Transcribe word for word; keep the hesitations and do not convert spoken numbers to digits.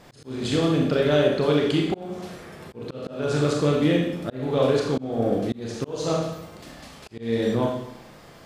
disposición, entrega de todo el equipo por tratar de hacer las cosas bien. Hay jugadores como Vinestrosa que no